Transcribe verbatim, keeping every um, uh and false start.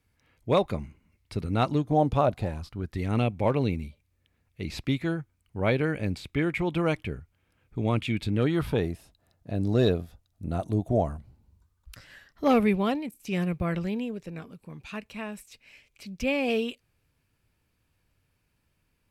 Welcome to the Not Lukewarm Podcast with Diana Bartolini, a speaker, writer, and spiritual director who wants you to know your faith and live not lukewarm. Hello, everyone. It's Diana Bartolini with the Not Lukewarm Podcast. Today,